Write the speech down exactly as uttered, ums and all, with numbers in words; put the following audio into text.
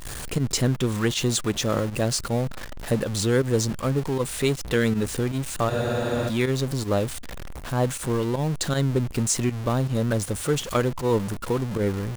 contempt of riches, which our Gascon had observed as an article of faith during the thirty-five years of his life, had for a long time been considered by him as the first article of the code of bravery.